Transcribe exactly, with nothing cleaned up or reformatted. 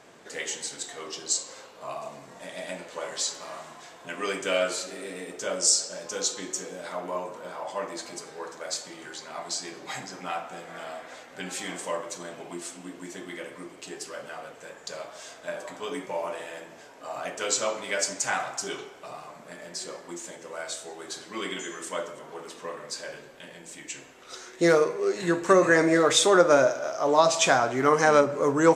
expectations as coaches um, and, and the players. Um, and it really does. It does. It does speak to how well, how hard these kids have worked the last few years. And obviously, the wins have not been uh, been few and far between. But we've, we we think we got a group of kids right now that that uh, have completely bought in. Uh, it does help when you got some talent too. Um, and, and so we think the last four weeks is really going to be reflective of where this program's headed in, in the future. You know, your program, you're sort of a, a lost child. You don't have a, a real